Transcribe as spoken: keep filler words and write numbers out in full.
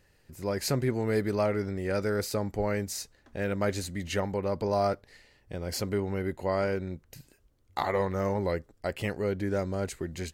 It's like some people may be louder than the other at some points, and it might just be jumbled up a lot, and like some people may be quiet, and I don't know, like I can't really do that much. We're just